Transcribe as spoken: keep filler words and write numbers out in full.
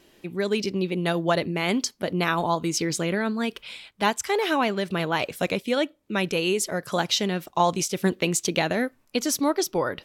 I really didn't even know what it meant. But now all these years later, I'm like, that's kind of how I live my life. Like, I feel like my days are a collection of all these different things together. It's a smorgasbord.